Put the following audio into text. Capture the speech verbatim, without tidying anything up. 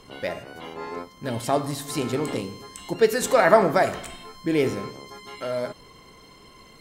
Pera. Não, saldo insuficiente, eu não tenho. Competição escolar, vamos, vai. Beleza. Uh...